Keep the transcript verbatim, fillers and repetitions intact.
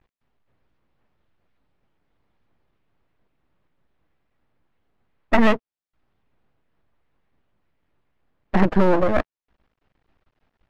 Evet. Tam olarak.